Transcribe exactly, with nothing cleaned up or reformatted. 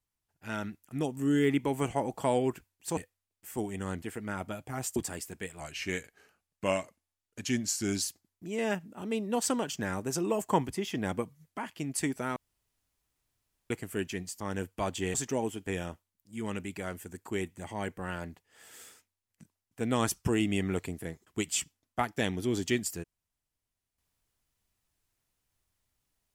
Um, I'm not really bothered hot or cold. It's like forty-nine, different matter, but a pastel tastes a bit like shit. But a Ginsters, yeah, I mean, not so much now. There's a lot of competition now, but back in two thousand, looking for a Ginster kind of budget, sausage rolls would be a, you want to be going for the quid, the high brand, the nice premium looking thing, which back then was always a Ginster.